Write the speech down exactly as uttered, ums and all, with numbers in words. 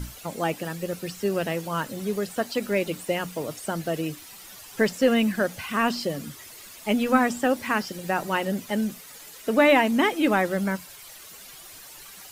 don't like, and I'm going to pursue what I want. And you were such a great example of somebody pursuing her passion. And you are so passionate about wine. And, and the way I met you, I remember